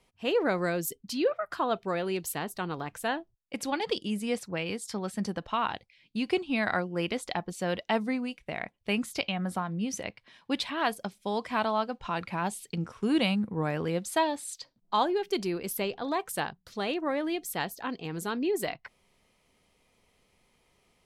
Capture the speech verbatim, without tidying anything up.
Hey, Roros, do you ever call up Royally Obsessed on Alexa? It's one of the easiest ways to listen to the pod. You can hear our latest episode every week there, thanks to Amazon Music, which has a full catalog of podcasts, including Royally Obsessed. All you have to do is say, Alexa, play Royally Obsessed on Amazon Music.